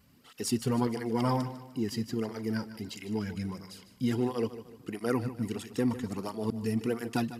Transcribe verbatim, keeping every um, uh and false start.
el cítula máquina en Guanábana y el cítula máquina en Chirimoya, aquí en Matanzas. Y es uno de los primeros microsistemas que tratamos de implementar